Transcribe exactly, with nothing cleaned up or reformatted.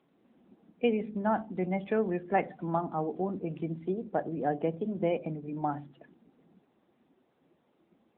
It is not the natural reflex among our own agency, but we are getting there and we must.